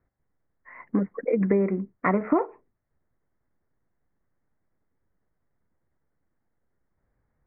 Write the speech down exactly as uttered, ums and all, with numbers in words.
مسؤول اجباري، عارفها؟